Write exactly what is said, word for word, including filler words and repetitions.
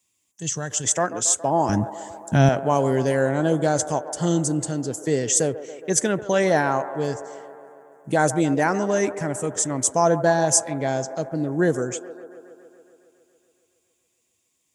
fish were actually starting to spawn uh, while we were there. And I know guys caught tons and tons of fish. So it's going to play out with guys being down the lake, kind of focusing on spotted bass, and guys up in the rivers